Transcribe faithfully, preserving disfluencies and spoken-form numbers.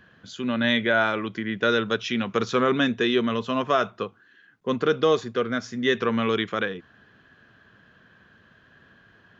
Nessuno nega l'utilità del vaccino. Personalmente io me lo sono fatto. Con tre dosi, tornassi indietro me lo rifarei.